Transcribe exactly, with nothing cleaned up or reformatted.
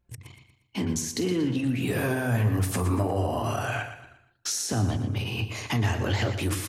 And still you yearn for more. Summon me, and I will help you